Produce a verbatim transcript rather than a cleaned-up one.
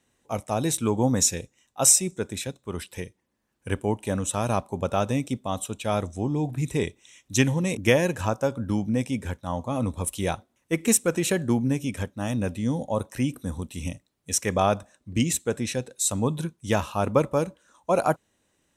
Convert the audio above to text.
अड़तालीस लोगों में से अस्सी प्रतिशत पुरुष थे। रिपोर्ट के अनुसार आपको बता दें कि पाँच सौ चार वो लोग भी थे जिन्होंने गैर घातक डूबने की घटनाओं का अनुभव किया। इक्कीस प्रतिशत डूबने की घटनाएं नदियों और क्रीक में होती हैं। इसके बाद बीस प्रतिशत समुद्र या हार्बर पर और